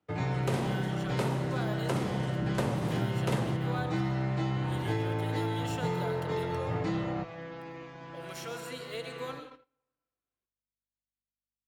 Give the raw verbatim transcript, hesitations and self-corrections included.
Enyanja y'amabare, enyanja y'amabare, irindiro ry'enyamaishwa rya Kidepo, omushozi Elgon.